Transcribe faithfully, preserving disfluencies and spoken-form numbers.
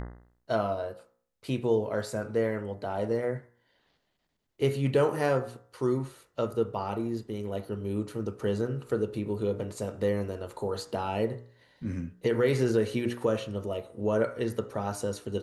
uh, people are sent there and will die there. If you don't have proof of the bodies being like removed from the prison for the people who have been sent there and then of course died, hmm it raises a huge question of like what is the process for the